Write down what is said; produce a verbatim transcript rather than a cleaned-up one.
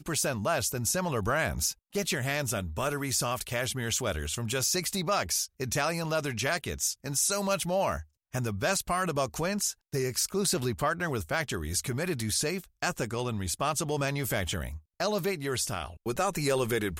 percent less than similar brands. Get your hands on buttery soft cashmere sweaters from just sixty bucks, Italian leather jackets, and so much more. And the best part about Quince, they exclusively partner with factories committed to safe, ethical, and responsible manufacturing. Elevate your style without the elevated